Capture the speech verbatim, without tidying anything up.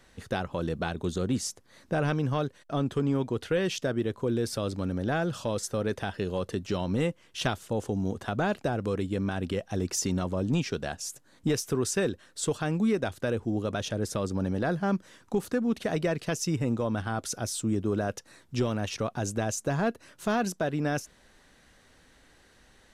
در حال برگزاری است. در همین حال آنتونیو گوترش دبیر کل سازمان ملل خواستار تحقیقات جامع، شفاف و معتبر درباره مرگ الکسی ناوالنی شده است. یستروسل سخنگوی دفتر حقوق بشر سازمان ملل هم گفته بود که اگر کسی هنگام حبس از سوی دولت جانش را از دست دهد، فرض بر این است